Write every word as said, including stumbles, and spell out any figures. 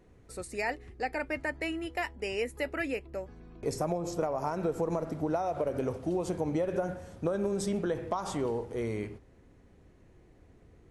Social la carpeta técnica de este proyecto. Estamos trabajando de forma articulada para que los cubos se conviertan no en un simple espacio eh,